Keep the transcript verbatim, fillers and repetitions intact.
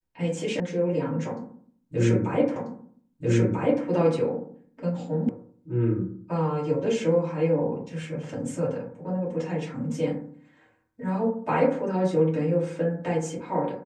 哎，其实只有两种，就是嗯白葡，就是嗯白葡萄酒跟红，嗯啊、有的时候还有就是粉色的，不过那个不太常见。然后白葡萄酒里边又分带气泡的，